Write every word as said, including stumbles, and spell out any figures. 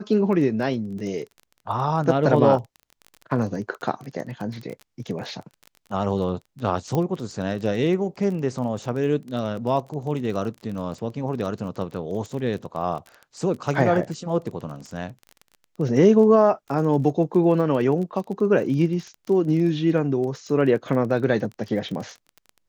ーキングホリデーないんで、ああ、なるほど、まあ。カナダ行くか、みたいな感じで行きました。なるほど。じゃあ、そういうことですよね。じゃあ、英語圏でその喋れる、なんかワークホリデーがあるっていうのは、ワーキングホリデーがあるっていうのは、多分オーストラリアとか、すごい限られてしまうってことなんですね。はいはい、そうですね。英語があの母国語なのはよんカ国ぐらい、イギリスとニュージーランド、オーストラリア、カナダぐらいだった気がします。